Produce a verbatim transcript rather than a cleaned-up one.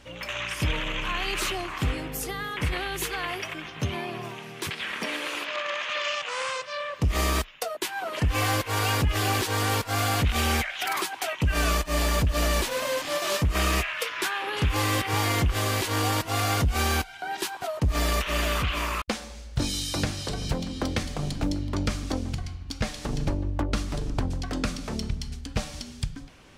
I check you down just like a girl.